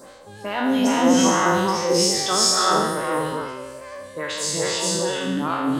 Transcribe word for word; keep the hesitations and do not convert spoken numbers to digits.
Families and families don't celebrate their small